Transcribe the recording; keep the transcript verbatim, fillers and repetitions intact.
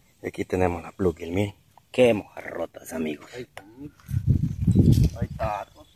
Aquí tenemos la plugin, miren. Qué mojarrotas, amigos. Ahí está. Ahí está.